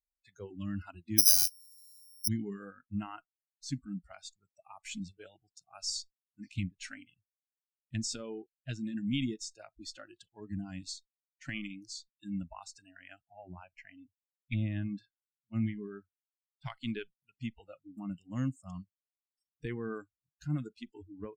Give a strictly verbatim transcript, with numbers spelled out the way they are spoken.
to go learn how to do that, we were not super impressed with the options available to us when it came to training. And so as an intermediate step, we started to organize trainings in the Boston area, all live training. And when we were talking to the people that we wanted to learn from, they were kind of the people who wrote